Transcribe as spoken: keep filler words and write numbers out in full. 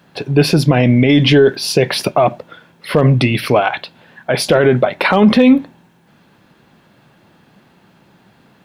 This is my major sixth up from D flat. I started by counting,